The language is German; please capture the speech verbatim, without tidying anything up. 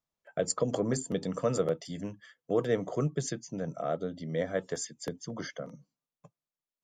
Als Kompromiss mit den Konservativen wurde dem grundbesitzenden Adel die Mehrheit der Sitze zugestanden.